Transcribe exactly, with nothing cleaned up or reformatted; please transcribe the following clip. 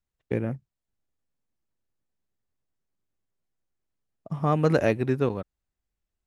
फिर हाँ मतलब एग्री तो होगा।